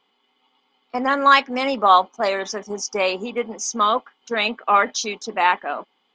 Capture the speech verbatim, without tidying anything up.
And unlike many ball players of his day, he didn't smoke, drink, or chew tobacco.